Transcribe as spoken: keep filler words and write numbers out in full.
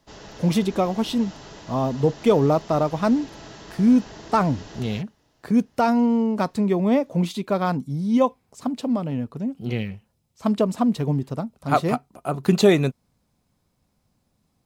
공시지가가 훨씬 어, 높게 올랐다라고 한 그 땅, 예. 그 땅 같은 경우에 공시지가가 한 이억 삼천만 원이었거든요. 예. 삼 점 삼 제곱미터당 당시에 아, 아, 아, 근처에 있는